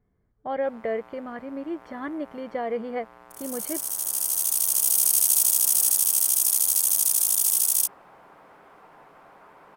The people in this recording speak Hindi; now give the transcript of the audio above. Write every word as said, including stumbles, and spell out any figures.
और अब डर के मारे मेरी जान निकली जा रही है कि मुझे